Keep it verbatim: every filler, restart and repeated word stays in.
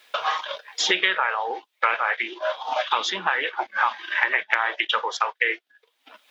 司機大佬，快快啲！頭先喺紅磡啟明街跌咗部手機。